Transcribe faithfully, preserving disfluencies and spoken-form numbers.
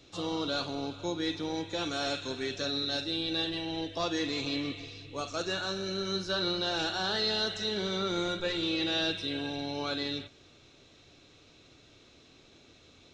رسوله كبتوا كما كبت الذين من قبلهم وقد أنزلنا آيات بينات وللكافرين